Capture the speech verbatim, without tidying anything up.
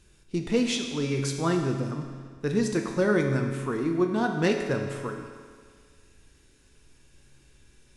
He patiently explained to them that his declaring them free would not make them free.